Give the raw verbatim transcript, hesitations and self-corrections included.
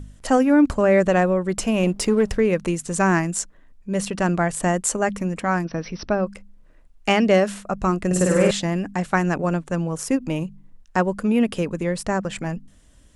Tell your employer that I will retain two or three of these designs, Mister Dunbar said, selecting the drawings as he spoke. And if, upon consideration, I find that one of them will suit me, I will communicate with your establishment.